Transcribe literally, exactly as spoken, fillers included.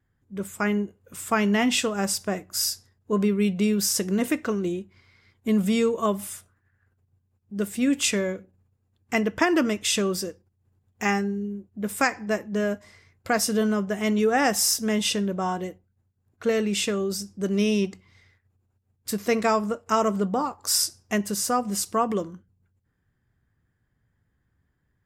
the fin- financial aspects will be reduced significantly in view of the future, and the pandemic shows it. And the fact that the president of the N U S mentioned about it clearly shows the need to think out of the, out of the box and to solve this problem.